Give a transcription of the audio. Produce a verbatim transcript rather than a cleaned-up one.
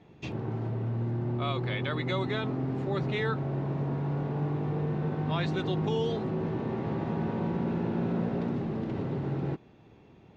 Okay, there we go again. Fourth gear. Nice little pull.